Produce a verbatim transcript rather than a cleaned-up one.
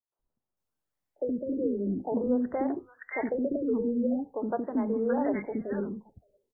Horri esker, txapelketen ibilbidea kontatzen ari dira entzuntzaileek.